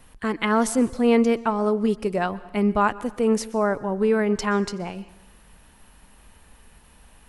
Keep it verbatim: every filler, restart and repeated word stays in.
Aunt Allison planned it all a week ago and bought the things for it while we were in town today.